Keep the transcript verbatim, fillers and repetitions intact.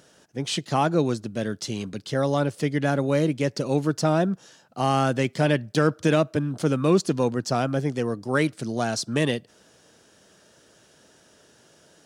I think Chicago was the better team, but Carolina figured out a way to get to overtime. Uh, they kind of derped it up and for the most of overtime. I think they were great for the last minute.